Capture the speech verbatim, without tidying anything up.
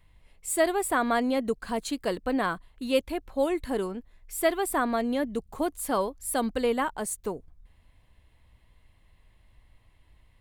सर्वसामान्य दुःखाची कल्पना येथे फोल ठरून सर्वसामान्य दुःखोत्सव संपलेला असतो.